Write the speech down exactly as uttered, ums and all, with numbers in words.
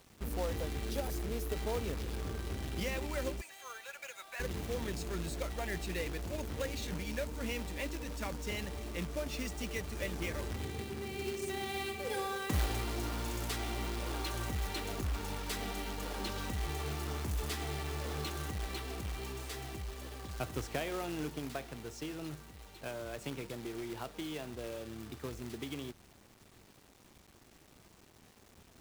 Fourth and just missed the podium. Yeah, we were hoping for a little bit of a better performance for the Scott runner today, but fourth place should be enough for him to enter the top ten and punch his ticket to El Hierro. After Skyrun, looking back at the season, uh, I think I can be really happy, and um, because in the beginning